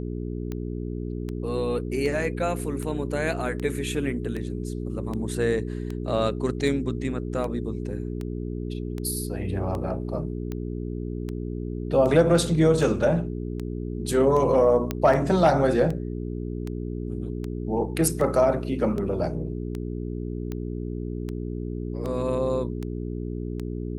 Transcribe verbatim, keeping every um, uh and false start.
AI का full form होता है आर्टिफिशियल इंटेलिजेंस, मतलब हम उसे अ, कृत्रिम बुद्धिमत्ता भी बोलते हैं। सही जवाब है आपका। तो अगले प्रश्न की ओर चलता है। जो पाइथन लैंग्वेज है हम्म। वो किस प्रकार की कंप्यूटर लैंग्वेज?